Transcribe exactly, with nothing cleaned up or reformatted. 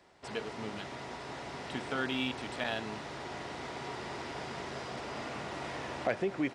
It's a bit with movement. two thirty, two ten. I think we've